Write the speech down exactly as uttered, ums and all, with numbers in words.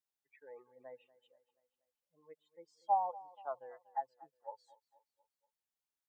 nurturing relationship in which they saw each other as equals.